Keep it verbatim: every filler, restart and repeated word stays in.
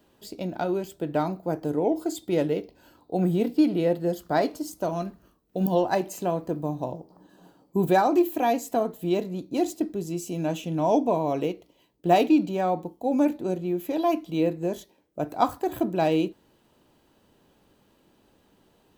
en ouers bedank wat 'n rol gespeel het om hierdie leerders by te staan om hul uitslae te behaal. Hoewel die Vrystaat weer die eerste posisie nasionaal behaal het, bly die D A bekommerd oor die hoeveelheid leerders wat agtergebly het